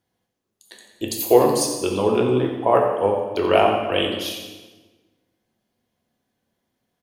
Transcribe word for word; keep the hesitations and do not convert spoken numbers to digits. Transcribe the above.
It forms the northerly part of the Ram Range.